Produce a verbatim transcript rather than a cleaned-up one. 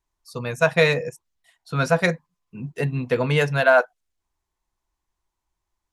Su mensaje, su mensaje, entre comillas, no era